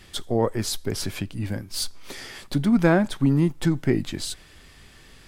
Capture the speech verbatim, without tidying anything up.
or a specific events. To do that, we need two pages.